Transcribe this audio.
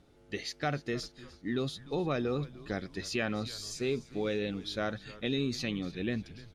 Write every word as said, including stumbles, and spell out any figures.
Descartes, los óvalos cartesianos se pueden usar en el diseño de lentes.